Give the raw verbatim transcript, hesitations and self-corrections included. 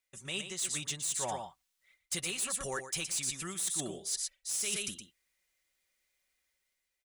have made this region strong. Today's report takes you through schools, safety,